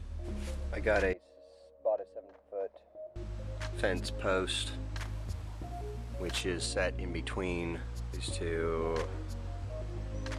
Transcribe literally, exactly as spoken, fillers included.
I got a bought a seven foot fence post, which is set in between these two